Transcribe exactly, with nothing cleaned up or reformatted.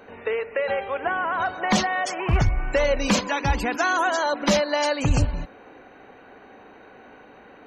ते तेरे गुलाब ने ले ली, तेरी जगह शराब ने ले ली।